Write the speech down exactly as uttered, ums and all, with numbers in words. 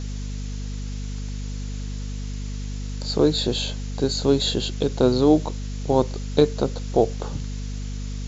слышишь ты слышишь это звук вот этот поп